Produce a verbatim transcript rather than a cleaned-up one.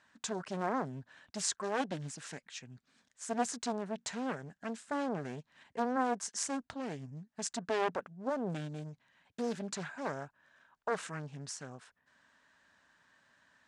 talking on, describing his affection, soliciting a return, and finally, in words so plain as to bear but one meaning, even to her, offering himself.